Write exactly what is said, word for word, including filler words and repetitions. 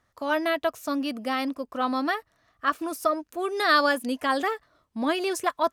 कर्नाटक सङ्गीत गायनको क्रममा आफ्नो सम्पूर्ण आवाज निकाल्दा मैले उसलाई